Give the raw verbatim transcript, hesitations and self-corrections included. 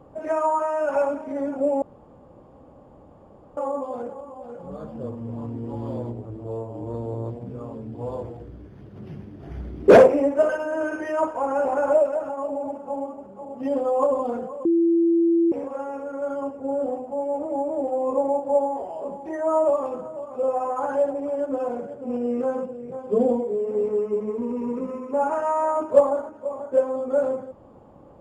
وإذا البحار فجرت والقبور بعثرت فعلمت نفس ما قدمت